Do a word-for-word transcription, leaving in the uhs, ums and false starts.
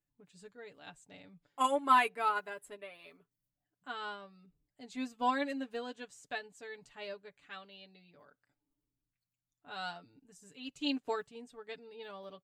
which is a great last name. Oh my god, that's a name. Um, and she was born in the village of Spencer in Tioga County in New York. Um, this is eighteen fourteen, so we're getting, you know, a little